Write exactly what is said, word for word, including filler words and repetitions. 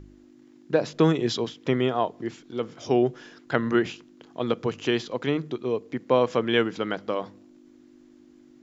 Blackstone is also teaming up with Hold Cambridge on the purchase according to the people familiar with the matter